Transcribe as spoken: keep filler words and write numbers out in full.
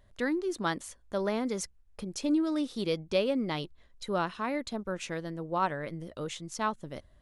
During these months, the land is continually heated day and night to a higher temperature than the water in the ocean south of it.